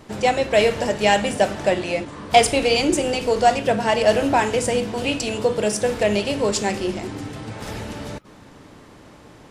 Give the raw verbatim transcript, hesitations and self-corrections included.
हत्या में प्रयुक्त हथियार भी जब्त कर लिए। एसपी वीरेंद्र सिंह ने कोतवाली प्रभारी अरुण पांडे सहित पूरी टीम को पुरस्कृत करने की घोषणा की है।